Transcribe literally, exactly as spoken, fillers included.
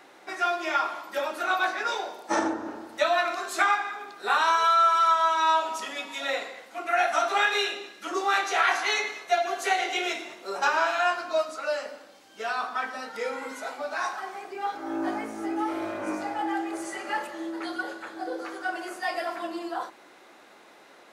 영어 드라마 해도 영화는 참 lam 재밌길래 근데 더더라니 누룽아지 아식 내 문자에 재밌 lam 건설에 야 하자 개울 상보다 Alegrio, alegrio, sossega, sossega namin, sossega. Aduh, aduh, tutup kami di Selaga na Ponilo.